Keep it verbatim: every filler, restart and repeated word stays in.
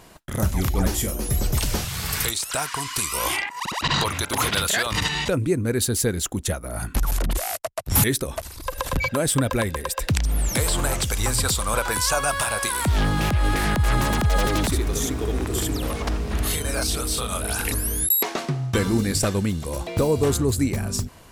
Radio Conexión está contigo, porque tu generación también merece ser escuchada. Listo. No es una playlist. Es una experiencia sonora pensada para ti. ciento cinco punto cinco. Generación Sonora. De lunes a domingo, todos los días.